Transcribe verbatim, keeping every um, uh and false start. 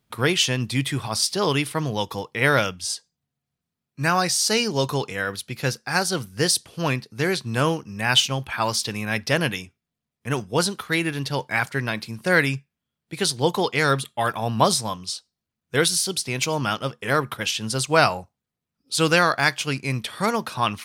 migration due to hostility from local Arabs. Now I say local Arabs because as of this point, there is no national Palestinian identity, and it wasn't created until after nineteen thirty because local Arabs aren't all Muslims. There's a substantial amount of Arab Christians as well. So there are actually internal conflicts